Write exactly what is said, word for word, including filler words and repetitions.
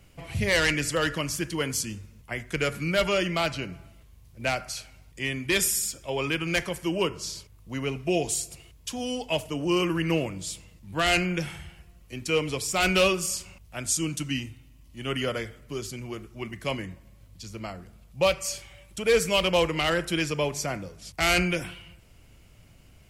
Here in this very constituency, I could have never imagined that in this, our little neck of the woods, we will boast two of the world renowns, brand in terms of sandals, and soon to be, you know, the other person who will, will be coming, which is the Marriott. But today is not about the Marriott, today is about sandals. And